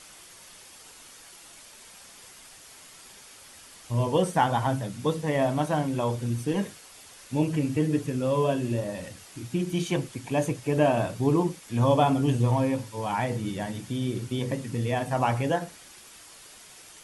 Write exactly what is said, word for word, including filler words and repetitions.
هو بص على حسب. بص هي مثلا لو في الصيف ممكن تلبس اللي هو ال... في تي شيرت كلاسيك كده بولو، اللي هو بقى ملوش زراير، هو عادي يعني، في في حته اللي هي سبعه كده.